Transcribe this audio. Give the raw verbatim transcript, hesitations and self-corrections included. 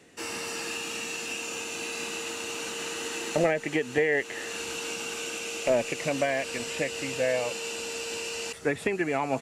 I'm gonna have to get Derek uh, to come back and check these out. They seem to be almost